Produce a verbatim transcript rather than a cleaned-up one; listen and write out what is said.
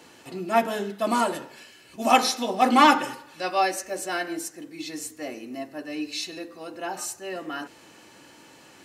Najbolj tamale, v varstvo armade. Da vojska zanje skrbi že zdaj, ne pa da jih šele ko odrastejo mat.